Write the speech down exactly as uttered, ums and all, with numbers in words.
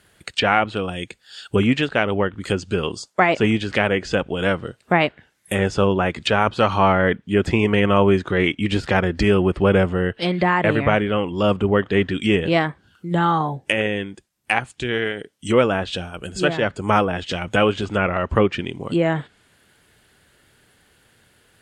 jobs are like, well, you just got to work because bills. Right. So you just got to accept whatever. Right. And so like jobs are hard. Your team ain't always great. You just got to deal with whatever. And die Everybody here. Don't love the work they do. Yeah. Yeah. No. And after your last job, and especially yeah. after my last job, that was just not our approach anymore. Yeah.